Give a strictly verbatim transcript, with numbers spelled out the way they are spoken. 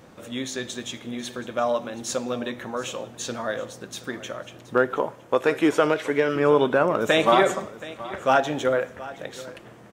of usage that you can use for development in some limited commercial scenarios that's free of charge. Very cool. Well, thank you so much for giving me a little demo. This thank you. Awesome. Thank you. Glad you enjoyed it. Thanks.